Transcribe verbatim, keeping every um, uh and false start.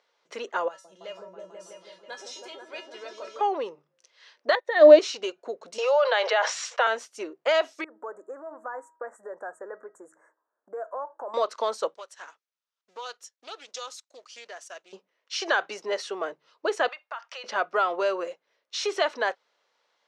three hours eleven minutes. Na so she take break the record come win. Dat time wey she dey cook, the whole Naija stand still. Everybody, even vice president and celebrities, dey all comot come support her. But no be just cook Hilda sabi. She na businesswoman wey sabi package her brand well well. She sef na